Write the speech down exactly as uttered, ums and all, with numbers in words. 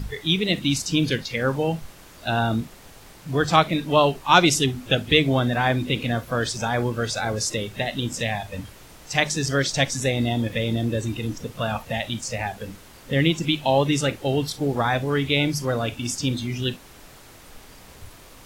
even if these teams are terrible, um, we're talking, well, obviously the big one that I'm thinking of first is Iowa versus Iowa State. That needs to happen. Texas versus Texas A and M. If A and M doesn't get into the playoff, that needs to happen. There need to be all these like old school rivalry games where like these teams usually